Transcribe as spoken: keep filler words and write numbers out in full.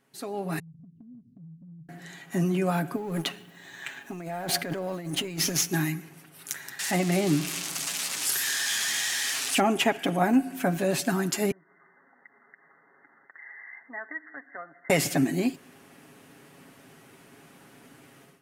It's always, and you are good. And we ask it all in Jesus' name. Amen. John chapter one from verse nineteen. Now this was John's testimony